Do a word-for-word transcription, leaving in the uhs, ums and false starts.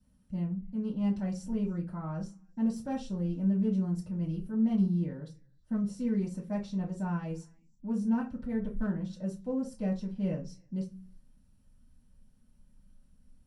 him in the anti-slavery cause, and especially in the Vigilance Committee for many years, from serious affection of his eyes, was not prepared to furnish as full a sketch of his,